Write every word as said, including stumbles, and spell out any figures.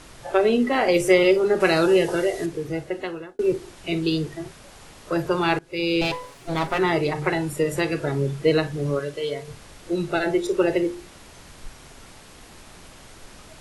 Para Vinca, ese es una parada obligatoria, entonces es espectacular porque en Vinca puedes tomarte una panadería francesa que para mí es de las mejores de allá. Un pan de chocolate que